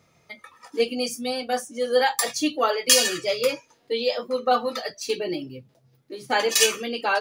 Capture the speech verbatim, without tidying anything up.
लेकिन इसमें बस ये ज़रा अच्छी क्वालिटी होनी चाहिए, तो ये खुद ब खुद अच्छे बनेंगे। तो ये सारे प्लेट में निकाल